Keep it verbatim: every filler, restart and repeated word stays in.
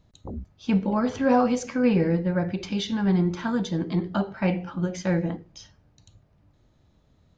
He bore throughout his career the reputation of an intelligent and upright public servant.